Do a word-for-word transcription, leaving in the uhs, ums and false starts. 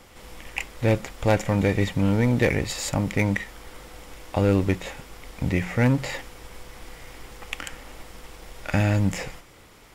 that platform that is moving, there is something a little bit different, and